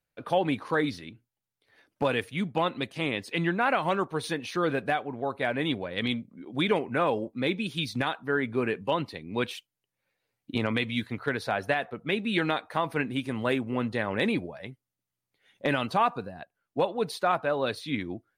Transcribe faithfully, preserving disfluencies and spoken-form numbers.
call me crazy, but if you bunt McCants and you're not one hundred percent sure that that would work out anyway, I mean, we don't know. Maybe he's not very good at bunting, which, you know, maybe you can criticize that, but maybe you're not confident he can lay one down anyway. And on top of that, what would stop L S U